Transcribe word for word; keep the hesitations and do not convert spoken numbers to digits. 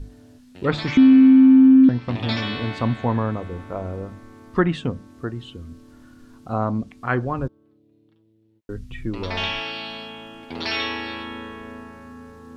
Rest assured from him in, in some form or another, uh, pretty soon, pretty soon. Um, I wanted to... Uh,